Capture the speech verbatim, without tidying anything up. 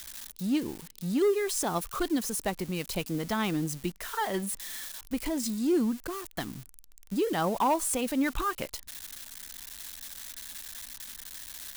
You, you yourself couldn't have suspected me of taking the diamonds because, because you'd got them. You know, all safe in your pocket.